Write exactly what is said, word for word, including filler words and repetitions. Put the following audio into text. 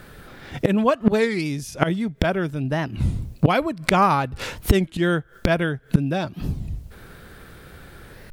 In what ways are you better than them? Why would God think you're better than them?